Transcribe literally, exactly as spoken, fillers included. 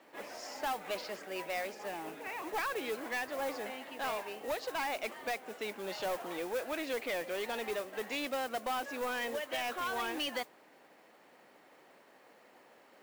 so viciously very soon. Okay, I'm proud of you. Congratulations. Thank you, oh, baby. What should I expect to see from the show from you? What, what is your character? Are you going to be the, the diva, the bossy one, the sassy one? They're calling me the